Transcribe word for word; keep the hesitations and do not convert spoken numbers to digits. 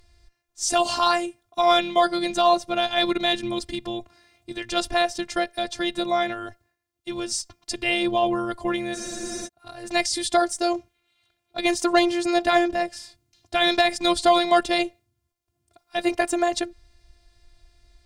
sell high on Marco Gonzalez, but I, I would imagine most people either just passed a, tra- a trade deadline or it was today while we're recording this. Uh, his next two starts, though, against the Rangers and the Diamondbacks. Diamondbacks, no Starling Marte. I think that's a matchup